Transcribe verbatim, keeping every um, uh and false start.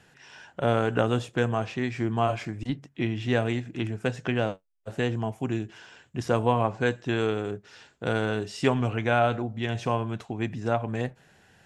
euh, dans un supermarché, je marche vite et j'y arrive et je fais ce que j'ai à faire. Je m'en fous de, de savoir en fait euh, euh, si on me regarde ou bien si on va me trouver bizarre. Mais